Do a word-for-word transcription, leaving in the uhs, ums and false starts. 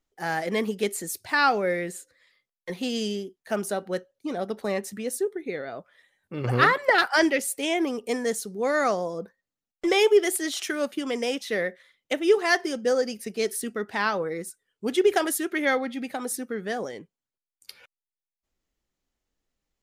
Uh, and then he gets his powers and he comes up with, you know, the plan to be a superhero. Mm-hmm. But I'm not understanding in this world, maybe this is true of human nature. If you had the ability to get superpowers, would you become a superhero or would you become a supervillain?